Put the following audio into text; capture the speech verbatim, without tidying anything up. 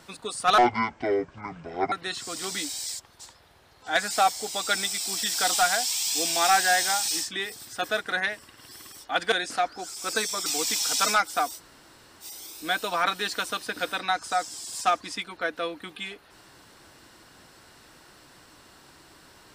उसको सलाह देता हूं अपने भारत देश को, जो भी ऐसे सांप को पकड़ने की कोशिश करता है वो मारा जाएगा, इसलिए सतर्क रहे। अजगर इस सांप को कतई पकड़, बहुत ही खतरनाक सांप। मैं तो भारत देश का सबसे खतरनाक सांप इसी को कहता हूँ, क्योंकि